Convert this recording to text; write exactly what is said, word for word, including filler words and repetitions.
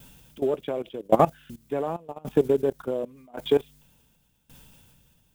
orice altceva. De la an la an se vede că acest